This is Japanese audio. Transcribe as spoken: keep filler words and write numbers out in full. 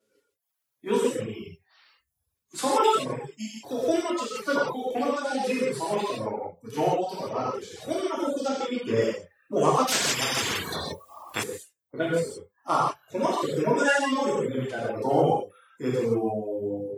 要するに、その人の、ここの、例えばこの方に全部その人の情報とかがあるとして、こんなここだけ見て、もう分かったようになってくるんですよ。わかります？あ、この人どのぐらいの能力でみたいなことを、えっと、